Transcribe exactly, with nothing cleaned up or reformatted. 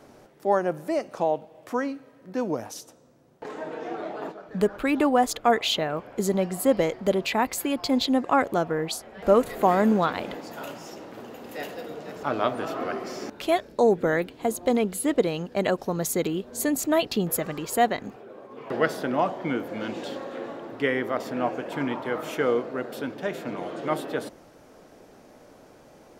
for an event called Prix de West. The Prix de West Art Show is an exhibit that attracts the attention of art lovers, both far and wide. I love this place. Kent Olberg has been exhibiting in Oklahoma City since nineteen seventy-seven. The Western art movement gave us an opportunity of show representation art, not just